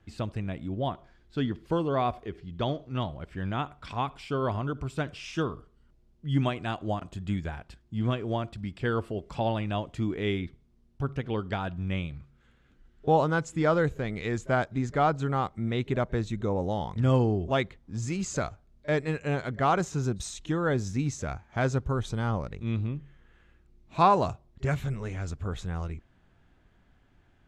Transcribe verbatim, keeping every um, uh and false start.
something that you want. So you're further off if you don't know. If you're not cocksure, one hundred percent sure, you might not want to do that. You might want to be careful calling out to a particular god name. Well, and that's the other thing, is that these gods are not make it up as you go along. No. Like Zisa, a, a, a goddess as obscure as Zisa has a personality. Mm-hmm. Hala definitely has a personality.